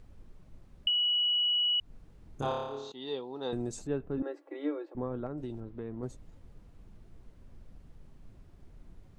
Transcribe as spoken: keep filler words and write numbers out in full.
No, sí, de una. En estos días pues me escribo, estamos hablando y nos vemos.